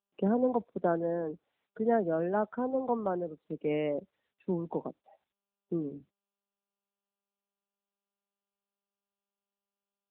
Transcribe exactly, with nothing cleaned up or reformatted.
이렇게 하는 것보다는 그냥 연락하는 것만으로 되게 좋을 것 같아요. 음.